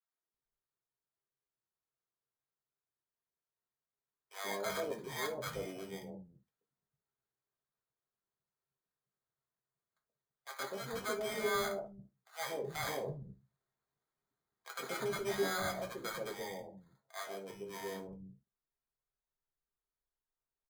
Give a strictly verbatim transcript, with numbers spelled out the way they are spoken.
中身ってどうやったらいるの？私の手紙は、はい、はい。私の手紙は後でされても、あの、全然、